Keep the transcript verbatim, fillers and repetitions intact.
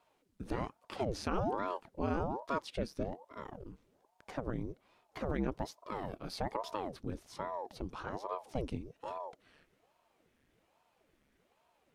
That can sound right. Well, that's just it. Um, covering, covering up a, uh, a circumstance with some, some positive thinking. And